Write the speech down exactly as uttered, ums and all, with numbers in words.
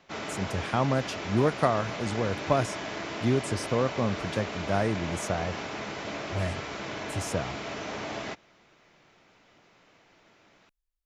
into how much your car is worth, plus view its historical and projected value to decide when to sell.